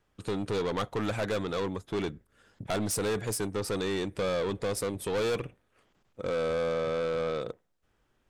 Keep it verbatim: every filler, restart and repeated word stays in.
قلت ان انت يبقى معاك كل حاجه من اول ما تتولد، الحياه المثاليه، بحيث انت مثلا ايه، انت وانت مثلا صغير، آه